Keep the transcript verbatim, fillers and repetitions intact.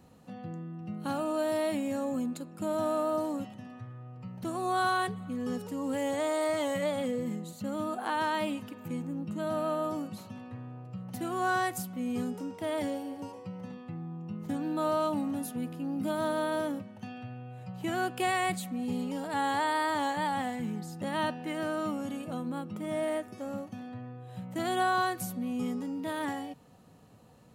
I wear your winter coat, the one you love to wear, so I keep feeling close to what's beyond compare. The moments waking up, you catch me in your eyes, that beauty on my pillow that haunts me in the night.